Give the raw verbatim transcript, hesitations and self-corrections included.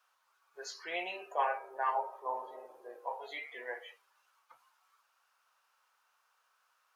The screening car now flows in the opposite direction.